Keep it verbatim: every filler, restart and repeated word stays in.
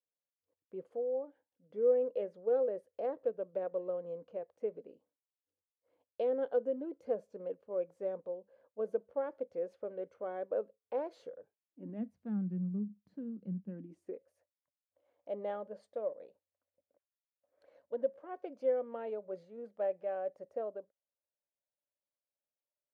before, during, as well as after the Babylonian captivity. Anna of the New Testament, for example, was a prophetess from the tribe of Asher, and that's found in Luke two and thirty-six. And now the story. When the prophet Jeremiah was used by God to tell the